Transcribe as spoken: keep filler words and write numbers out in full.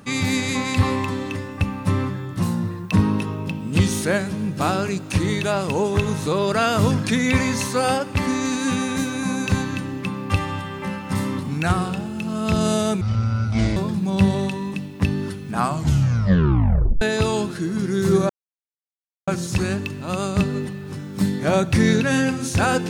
二千馬力が大空を切り裂く波も波を震わせた百年先